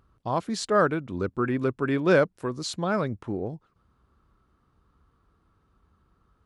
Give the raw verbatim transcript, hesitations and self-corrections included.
Off he started, lipperty-lipperty-lip, for the Smiling Pool.